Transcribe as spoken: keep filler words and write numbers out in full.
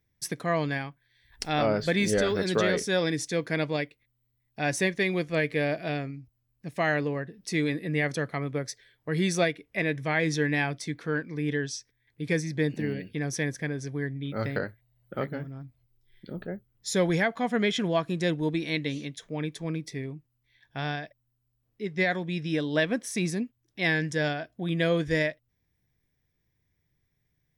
the Carl now. Um, uh, but he's yeah, still in the jail right. cell, and he's still kind of like, uh, same thing with like uh, um, the Fire Lord too in, in the Avatar comic books, where he's like an advisor now to current leaders because he's been through mm. it. You know what I'm saying? It's kind of this weird, neat okay. thing okay. going on. Okay. So we have confirmation Walking Dead will be ending in twenty twenty-two. Uh, it, that'll be the eleventh season, and uh, we know that